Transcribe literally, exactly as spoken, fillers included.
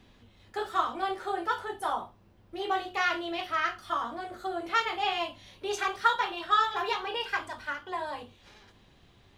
คือขอเงินคืนก็คือจบมีบริการมีไหมคะขอเงินคืนแค่นั้นเองดิฉันเข้าไปในห้องแล้วยังไม่ได้ทันจะพักเลย